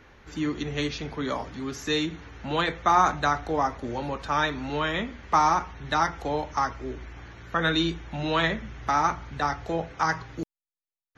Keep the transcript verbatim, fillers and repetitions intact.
you in Haitian Creole. You will say moi pas d'accord avec vous. One more time. Moi pas d'accord avec vous. Finally, moi pas d'accord avec vous.